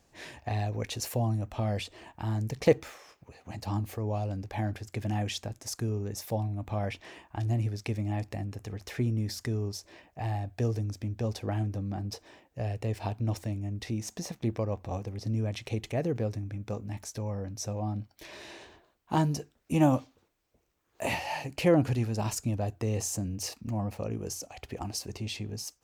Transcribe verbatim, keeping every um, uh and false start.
uh, which is falling apart. And the clip went on for a while, and the parent was giving out that the school is falling apart, and then he was giving out then that there were three new schools uh, buildings being built around them, and uh, they've had nothing. And he specifically brought up, oh, there was a new Educate Together building being built next door, and so on. And you know, Kieran Cuddihy was asking about this, and Norma Foley was, to be honest with you, she was